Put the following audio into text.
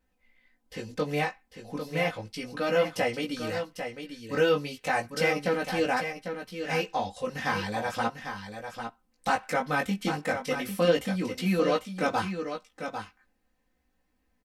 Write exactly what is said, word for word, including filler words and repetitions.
ถึงตรงเนี้ยถึงคุณแม่ของจิมก็เริ่มใจไม่ดีแล้วเริ่มใจไม่ดีเริ่มมีการแจ้งเจ้าหน้าที่รัฐให้ออกค้นหาแล้วนะครับหาแล้วนะครับตัดกลับมาที่จิมกับเจนนิเฟอร์ที่อยู่ที่รถกระบะ